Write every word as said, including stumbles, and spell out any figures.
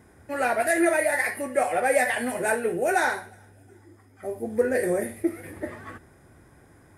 Mula patah dia bayar kat kudak lah, bayar kat nok lalu lah. Aku belik weh.